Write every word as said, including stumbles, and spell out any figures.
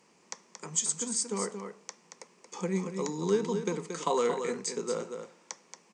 I'm just going to start putting a little bit of color into the